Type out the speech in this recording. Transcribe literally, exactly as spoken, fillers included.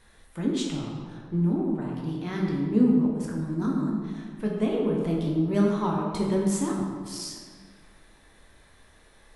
French doll, nor Raggedy Andy knew what was going on, for they were thinking real hard to themselves.